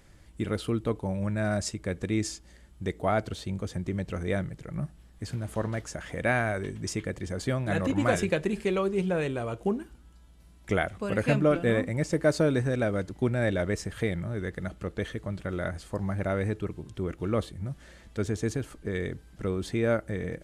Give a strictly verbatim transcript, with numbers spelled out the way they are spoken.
y resulto con una cicatriz de cuatro o cinco centímetros de diámetro, ¿no? Es una forma exagerada de, de cicatrización anormal. ¿La típica cicatriz queloide es la de la vacuna? Claro. Por, Por ejemplo, ejemplo ¿no? eh, en este caso es de la vacuna de la B C G, ¿no? De que nos protege contra las formas graves de tuberculosis, ¿no? Entonces, esa es eh, producida eh,